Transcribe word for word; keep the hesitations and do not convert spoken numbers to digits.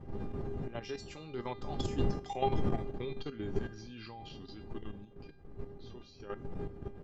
La gestion devant ensuite prendre en compte les exigences économiques, sociales,